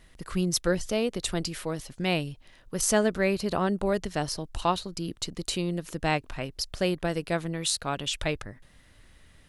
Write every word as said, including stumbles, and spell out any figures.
The Queen's birthday, the twenty-fourth of May, was celebrated on board the vessel Pottle Deep to the tune of the bagpipes played by the Governor's Scottish piper.